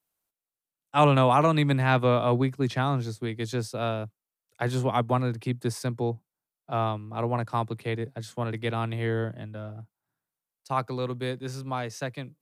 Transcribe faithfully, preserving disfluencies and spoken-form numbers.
I don't know. I don't even have a, a weekly challenge this week. It's just uh, I just I wanted to keep this simple. Um, I don't want to complicate it. I just wanted to get on here and uh, talk a little bit. This is my second